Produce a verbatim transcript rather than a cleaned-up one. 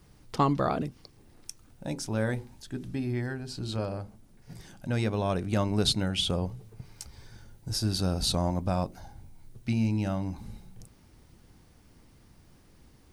Tom Brody. Thanks, Larry. It's good to be here. This is, uh, I know you have a lot of young listeners, so this is a song about being young.